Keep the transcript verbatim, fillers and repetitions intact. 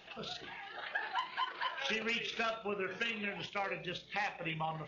She reached up with her finger and started just tapping him on the